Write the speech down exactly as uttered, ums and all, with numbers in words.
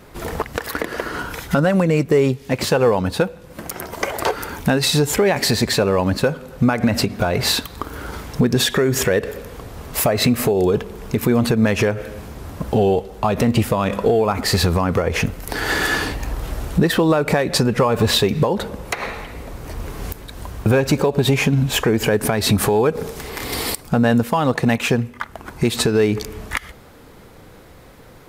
And then we need the accelerometer. Now this is a three-axis accelerometer, magnetic base, with the screw thread facing forward if we want to measure or identify all axes of vibration. This will locate to the driver's seat bolt, vertical position, screw thread facing forward, and then the final connection is to the